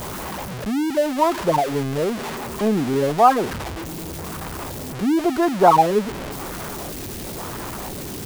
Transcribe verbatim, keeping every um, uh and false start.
Do they work that way in real life? Do the good guys